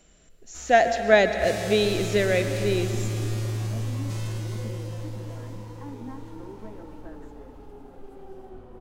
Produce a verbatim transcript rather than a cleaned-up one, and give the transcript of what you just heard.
Set red at V zero, please.